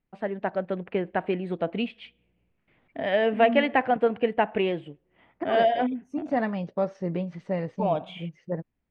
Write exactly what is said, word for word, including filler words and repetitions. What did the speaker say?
O passarinho tá cantando porque ele tá feliz ou tá triste? É, vai que ele tá cantando porque ele tá preso. Cara, É, sinceramente, posso ser bem sincera assim? Bem Conte. sincera.